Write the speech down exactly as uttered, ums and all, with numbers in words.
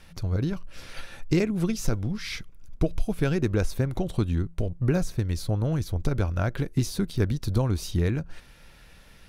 On va lire. Et elle ouvrit sa bouche pour proférer des blasphèmes contre Dieu, pour blasphémer son nom et son tabernacle et ceux qui habitent dans le ciel.